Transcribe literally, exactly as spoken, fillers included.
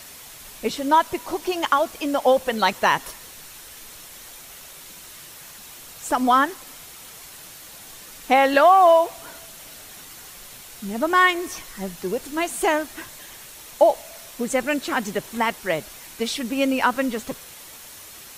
It should not be cooking out in the open like that. Someone? Hello? Never mind, I'll do it myself. Oh, who's ever in charge of the flatbread? This should be in the oven just a